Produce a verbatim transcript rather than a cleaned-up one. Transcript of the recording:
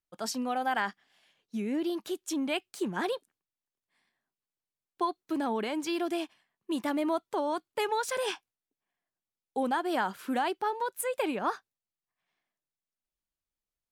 お年頃なら油淋キッチンで決まり。ポップなオレンジ色で見た目もとってもおしゃれ。お鍋やフライパンもついてるよ。